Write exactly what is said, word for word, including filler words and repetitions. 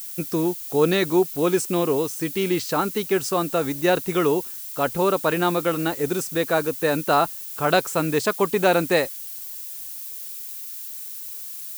ಅಂತೂ ಕೊನೆಗೂ ಪೊಲೀಸ್ನೋರು ಸಿಟಿಲಿ ಶಾಂತಿ ಕೆಡ್ಸೋಂಥ ವಿದ್ಯಾರ್ಥಿಗಳು ಕಠೋರ ಪರಿಣಾಮಗಳ್ನ ಎದುರಿಸ್ಬೇಕಾಗತ್ತೆ ಅಂತ ಖಡಕ್ ಸಂದೇಶ ಕೊಟ್ಟಿದಾರಂತೆ.